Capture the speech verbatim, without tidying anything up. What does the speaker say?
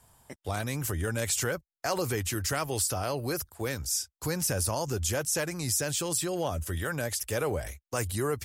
Planning for your next trip? Elevate your travel style with Quince. Quince has all the jet-setting essentials you'll want for your next getaway, like European